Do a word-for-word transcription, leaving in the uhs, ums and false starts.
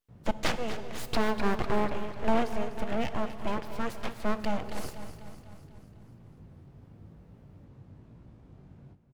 The team started early, losing three of their first four games.